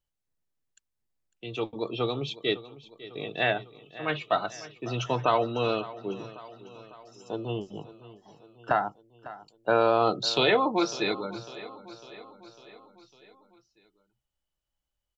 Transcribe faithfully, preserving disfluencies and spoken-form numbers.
A gente jogou, jogamos que? É, é mais fácil. Se a gente contar uma coisa. Tá. Uh, sou eu ou você agora?